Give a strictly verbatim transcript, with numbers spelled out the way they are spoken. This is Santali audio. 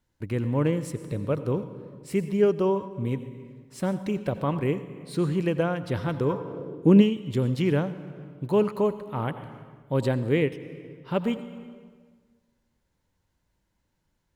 ᱜᱮᱞᱢᱚᱬᱮ ᱥᱮᱯᱴᱮᱢᱵᱚᱨ ᱫᱚ ᱥᱤᱫᱫᱤᱭᱚ ᱫᱚ ᱢᱤᱫ ᱥᱟᱹᱱᱛᱤ ᱛᱟᱯᱟᱢ ᱨᱮ ᱥᱩᱦᱤ ᱞᱮᱫᱟ ᱡᱟᱦᱟᱸ ᱫᱚ ᱩᱱᱤ ᱡᱚᱸᱡᱤᱨᱟ, ᱜᱚᱞᱠᱳᱴ ᱟᱴ, ᱚᱸᱡᱟᱱᱣᱮᱞ ᱦᱟᱹᱵᱤᱡ